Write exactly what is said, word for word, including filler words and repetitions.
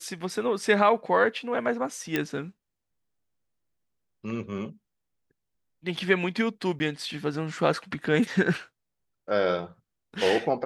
se você não se errar o corte, não é mais macia, sabe? Uhum. Tem que ver muito YouTube antes de fazer um churrasco picanha. É. Ou comprar